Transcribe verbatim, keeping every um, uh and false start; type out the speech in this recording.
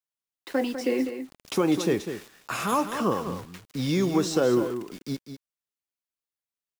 twenty-two. twenty-two. How come you were so...